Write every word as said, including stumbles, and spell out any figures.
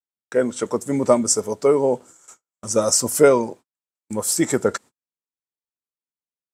כן, כשכותבים אותם בספר תוירו, אז הסופר מפסיק את